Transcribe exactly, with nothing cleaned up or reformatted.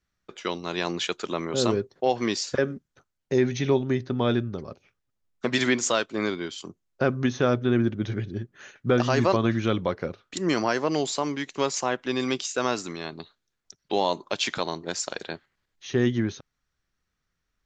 atıyor onlar yanlış hatırlamıyorsam. Evet. Oh mis. Hem evcil olma ihtimalin de var. Biri beni sahiplenir diyorsun. Hem bir sahiplenebilir biri beni. Belki Hayvan bana güzel bakar. bilmiyorum, hayvan olsam büyük ihtimal sahiplenilmek istemezdim yani. Doğal, açık alan vesaire. Şey gibi